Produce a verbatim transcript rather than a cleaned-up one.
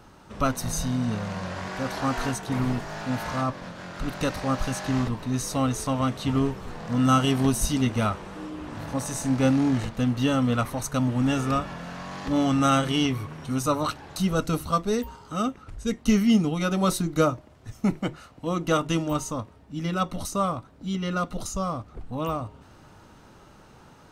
Pas de soucis, euh, quatre-vingt-treize kilos, on frappe, plus de quatre-vingt-treize kilos, donc les cent, les cent vingt kilos, on arrive aussi les gars. Francis Ngannou, je t'aime bien, mais la force camerounaise là, on arrive. Tu veux savoir qui va te frapper, hein? C'est Kevin, regardez-moi ce gars. Regardez-moi ça, il est là pour ça, il est là pour ça, voilà.